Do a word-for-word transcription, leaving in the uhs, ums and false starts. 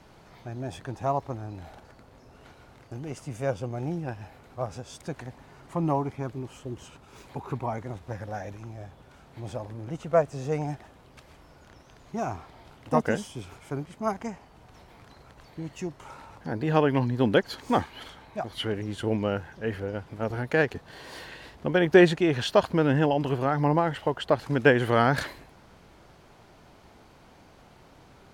waar je mensen kunt helpen en de meest diverse manieren waar ze stukken van nodig hebben of soms ook gebruiken als begeleiding uh, om er zelf een liedje bij te zingen. Ja, dat okay. is dus filmpjes maken, YouTube. Ja, die had ik nog niet ontdekt. Nou, ja. Dat is weer iets om uh, even naar te gaan kijken. Dan ben ik deze keer gestart met een heel andere vraag, maar normaal gesproken start ik met deze vraag.